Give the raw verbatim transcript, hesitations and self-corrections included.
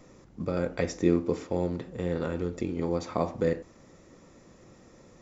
but I still performed and I don't think it was half bad.